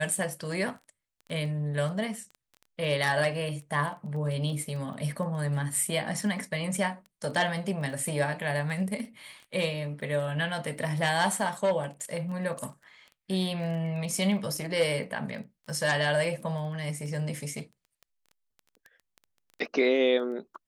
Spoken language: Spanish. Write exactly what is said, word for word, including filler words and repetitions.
Universal Studio en Londres. Eh, la verdad que está buenísimo. Es como demasiado, es una experiencia totalmente inmersiva, claramente, Eh, pero no, no, te trasladas a Hogwarts, es muy loco. Y mm, Misión Imposible también. O sea, la verdad que es como una decisión difícil. Es que mm,